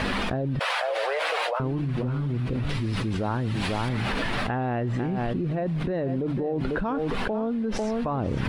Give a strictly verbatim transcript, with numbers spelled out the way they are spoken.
And found round his design, design as if he had been the gold cut on the spine.